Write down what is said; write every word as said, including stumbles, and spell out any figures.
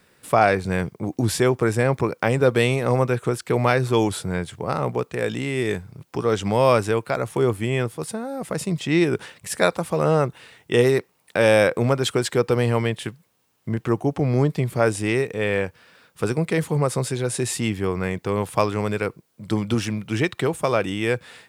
Faz, né. O o seu, por exemplo, ainda bem, é uma das coisas que eu mais ouço, né, tipo: "Ah, eu botei ali por osmose", aí o cara foi ouvindo, falou assim: "Ah, faz sentido, o que esse cara tá falando?". E aí, eh, uma das coisas que eu também realmente me preocupo muito em fazer é fazer com que a informação seja acessível, né, então eu falo de uma maneira do do j do jeito que eu falaria,